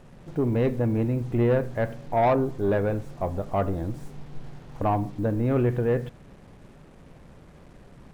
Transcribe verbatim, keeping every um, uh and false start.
To make the meaning clear at all levels of the audience, from the neo-literate